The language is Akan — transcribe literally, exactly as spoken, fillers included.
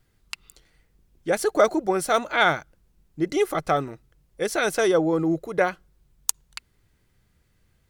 Yɛse Kwaku Bonsam a ne din fata no, ɛsiane sɛ yɛwɔ no wukuda.